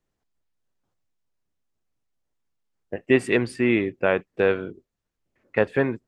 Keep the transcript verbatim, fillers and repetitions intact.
تي اس ام سي بتاعت، كانت فين؟